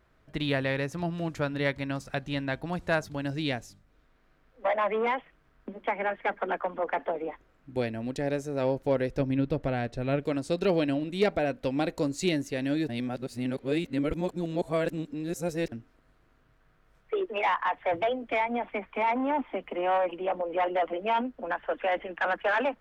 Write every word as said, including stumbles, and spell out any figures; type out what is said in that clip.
Le agradecemos mucho, Andrea, que nos atienda. ¿Cómo estás? Buenos días. Buenos días. Muchas gracias por la convocatoria. Bueno, muchas gracias a vos por estos minutos para charlar con nosotros. Bueno, un día para tomar conciencia, ¿no? Sí, mira, hace veinte años este año se creó el Día Mundial del Riñón, unas sociedades internacionales